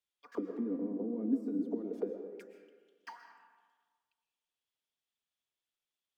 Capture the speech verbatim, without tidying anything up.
هو لسه الاسبوع اللي فات.